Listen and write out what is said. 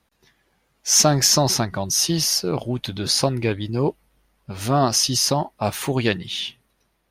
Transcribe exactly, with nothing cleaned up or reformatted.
cinq cent cinquante-six route de San Gavino, vingt, six cents à Furiani